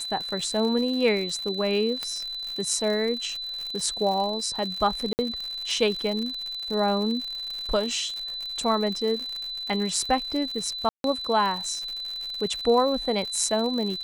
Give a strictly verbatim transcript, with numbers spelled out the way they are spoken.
that for so many years the waves, the surge, the squalls had buffeted, shaken, thrown, pushed, tormented, and respected this bubble of glass, which bore within it so many